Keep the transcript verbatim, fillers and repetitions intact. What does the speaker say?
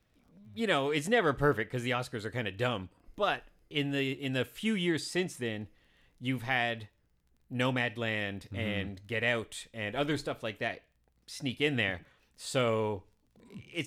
you know, it's never perfect because the Oscars are kind of dumb. But in the in the few years since then, you've had Nomadland mm-hmm. and Get Out and other stuff like that sneak in there. So it's